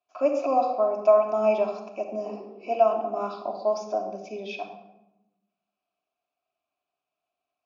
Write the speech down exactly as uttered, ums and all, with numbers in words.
Cuidslachar dar naireacht iad na hoileáin amach ó chósta na tíre seo.